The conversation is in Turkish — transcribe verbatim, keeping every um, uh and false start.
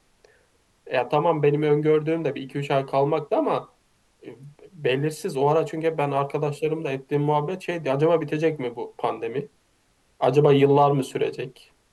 Ya tamam, benim öngördüğüm de bir iki üç ay kalmaktı ama e, belirsiz o ara, çünkü ben arkadaşlarımla ettiğim muhabbet şeydi: acaba bitecek mi bu pandemi? Acaba yıllar mı sürecek?